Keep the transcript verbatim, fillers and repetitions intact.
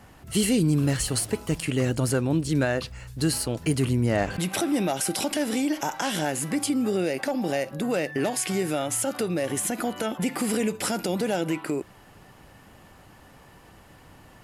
Vivez une immersion spectaculaire dans un monde d'images, de sons et de lumière. Du premier mars au trente avril, à Arras, Béthune-Bruay, Cambrai, Douai, Lens-Liévin, Saint-Omer et Saint-Quentin, découvrez le printemps de l'Art déco.